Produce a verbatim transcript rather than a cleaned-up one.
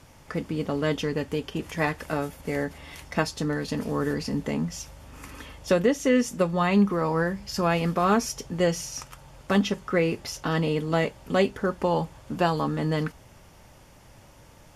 Could be the ledger that they keep track of their customers and orders and things. So this is the wine grower. So I embossed this bunch of grapes on a light, light purple vellum and then